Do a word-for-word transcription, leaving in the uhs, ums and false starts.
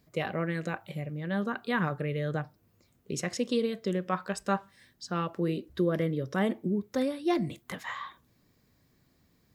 ja Ronilta, Hermionelta ja Hagridilta. Lisäksi kirje Tylypahkasta saapui tuoden jotain uutta ja jännittävää.